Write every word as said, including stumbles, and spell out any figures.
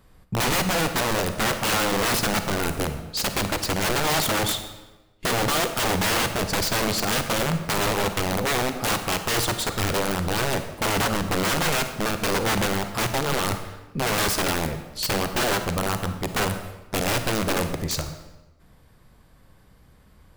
Buhay ang talento para iwasan ako natin, sapagkat sa dalang Asos, hindi ang bawat nagsasabi sa atin, panguutang noon at papasok sa kaharian ng langit, kung ba ang palamangat ng kalooban ng ating Ama mula sa langit. Sa Mateo, Kabanatang pito, talatang dalawampu't isa.